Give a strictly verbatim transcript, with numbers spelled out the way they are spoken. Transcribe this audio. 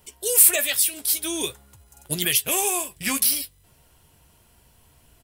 Ouf, la version de Kidou. On imagine... Oh, Yogi.